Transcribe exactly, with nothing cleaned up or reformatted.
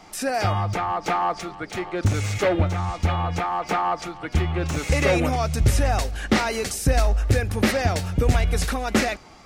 Tell. Zaz is the king of disco. Zaz is the king of disco. It ain't hard to tell. I excel, then prevail. The mic is contact.